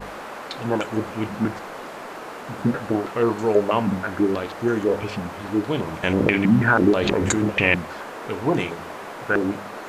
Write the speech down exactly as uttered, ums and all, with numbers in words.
And then it would, would, would the overall number and be like, here your efficiency is winning. And if you had like a good chance of winning, then